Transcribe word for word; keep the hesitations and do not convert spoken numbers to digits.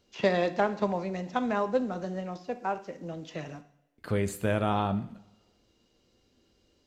C'è tanto movimento a Melbourne, ma dalle nostre parti non c'era. Questa era